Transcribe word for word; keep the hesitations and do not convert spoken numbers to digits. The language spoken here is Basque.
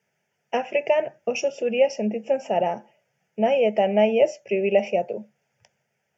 Afrikan oso zuria sentitzen zara, nahi eta nahi ez pribilegiatu.